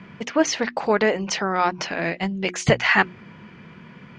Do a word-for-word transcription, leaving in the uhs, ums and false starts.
It was recorded in Toronto and mixed at Hamilton.